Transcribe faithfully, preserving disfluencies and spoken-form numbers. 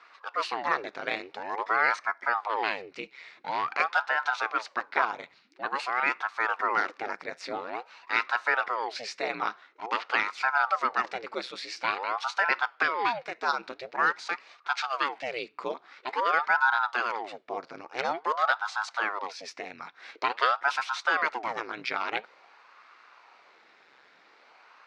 Capisci un grande talento, uno che riesca a creare momenti, eh, è contento sempre per spaccare. Ma questo non interfere con l'arte e la creazione, interfere con un sistema di creazione dove parte di questo sistema sostenete talmente tanto ti prezzi che ci diventi ricco e che non prendere le terre non supportano e non potete essere schiavo del sistema, perché questo sistema ti dà da mangiare.